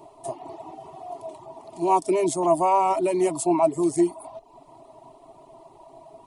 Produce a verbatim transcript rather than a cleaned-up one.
مواطنين شرفاء لن يقفوا مع الحوثي